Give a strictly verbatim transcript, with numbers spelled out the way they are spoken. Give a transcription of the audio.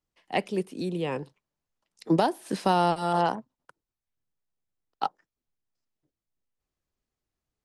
اكل تقيل يعني. بس ف